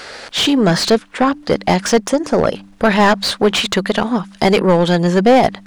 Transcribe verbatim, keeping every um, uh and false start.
She must have dropped it accidentally, perhaps when she took it off and it rolled under the bed.